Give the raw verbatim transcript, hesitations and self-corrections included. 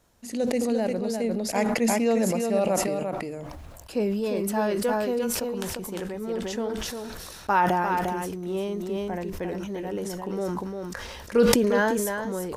Sí lo tengo largo, no sé, no sé, ha crecido, ha crecido demasiado, demasiado rápido. rápido. Qué bien, ¿sabes? Yo que he visto como que sirve mucho para el crecimiento y para el pelo en general, es como rutinas como de